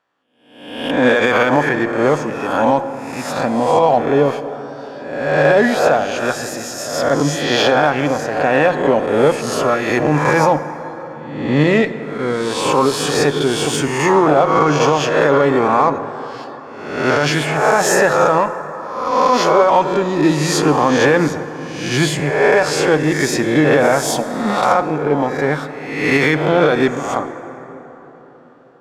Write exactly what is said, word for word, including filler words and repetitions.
Elle avait vraiment fait des playoffs où il était vraiment extrêmement fort en playoffs. Elle a eu ça, je veux dire, c'est pas comme si c'était jamais arrivé dans sa carrière qu'en playoff il soit il réponde présent. Et euh, sur, le, sur, cette, sur ce duo-là, Paul George et Kawhi Leonard, eh ben, je suis pas certain. Quand je vois Anthony Davis, LeBron James, je suis persuadé que ces deux gars-là sont ultra complémentaires et répondent à des... Enfin,